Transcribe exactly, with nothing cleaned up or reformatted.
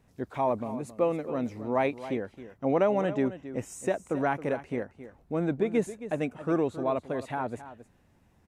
your collarbone, this bone that runs right here. And what I want to do is set the racket up here. One of the biggest, I think, hurdles a lot of players have is